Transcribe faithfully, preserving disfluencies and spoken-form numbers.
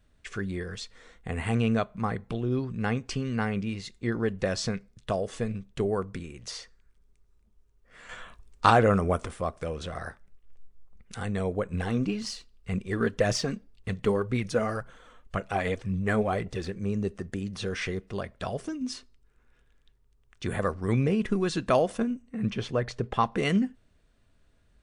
for years and hanging up my blue nineteen nineties iridescent dolphin door beads. I don't know what the fuck those are. I know what nineties and iridescent and door beads are, but I have no idea. Does it mean that the beads are shaped like dolphins? Do you have a roommate who is a dolphin and just likes to pop in?